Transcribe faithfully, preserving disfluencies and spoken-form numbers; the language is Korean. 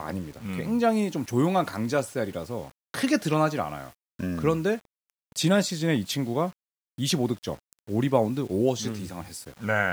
아닙니다. 음. 굉장히 좀 조용한 강자 스타일이라서 크게 드러나질 않아요. 음. 그런데 지난 시즌에 이 친구가 이십오 득점, 오 리바운드, 오 어시스트 음. 이상을 했어요. 네.